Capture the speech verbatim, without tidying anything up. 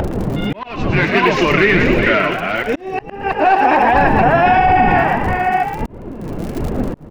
Mostre aquele sorriso, cara.